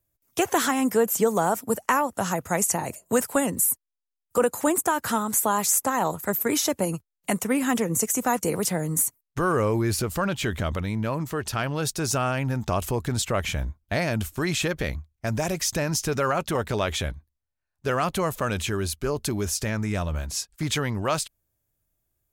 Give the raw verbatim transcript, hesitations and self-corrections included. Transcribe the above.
Get the high-end goods you'll love without the high price tag with Quince. Go to quince.com slash style for free shipping and three sixty-five day returns. Burrow is a furniture company known for timeless design and thoughtful construction and free shipping, and that extends to their outdoor collection. Their outdoor furniture is built to withstand the elements, featuring rust